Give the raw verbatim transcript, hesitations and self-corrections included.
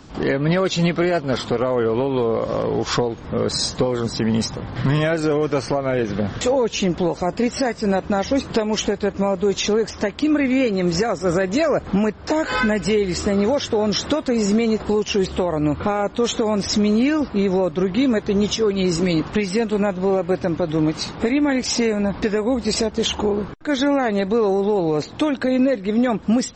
Мне очень неприятно, что Рауль Ололу ушел с должности министра. Меня зовут Аслан Аязбек. Очень плохо, отрицательно отношусь, потому что этот молодой человек с таким рвением взялся за дело. Мы так надеялись на него, что он что-то изменит в лучшую сторону. А то, что он сменил его другим, это ничего не изменит. Президенту надо было об этом подумать. Рима Алексеевна, педагог десятой школы. Только желание было у Лолуа, столько энергии в нем. Мы